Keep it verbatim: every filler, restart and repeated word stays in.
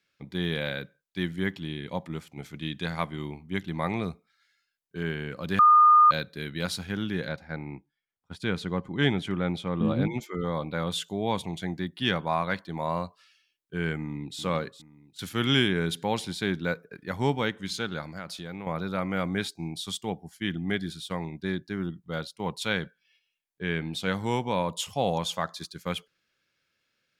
Og det er, det er virkelig opløftende, fordi det har vi jo virkelig manglet. Øh, og det er, at øh, vi er så heldige, at han præsterer så godt på U enogtyve-landsholdet mm-hmm. og anfører, og der også scorer og sådan nogle ting. Det giver bare rigtig meget. Øhm, så selvfølgelig sportsligt set, jeg håber ikke, vi sælger ham her til januar. Det der med at miste en så stor profil midt i sæsonen, det, det vil være et stort tab. Øhm, så jeg håber og tror også faktisk det første